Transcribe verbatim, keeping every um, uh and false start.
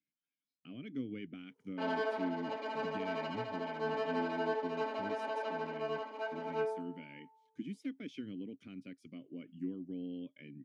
I want to go way back, though, to the beginning when you were first exploring the survey. Could you start by sharing a little context about what your role and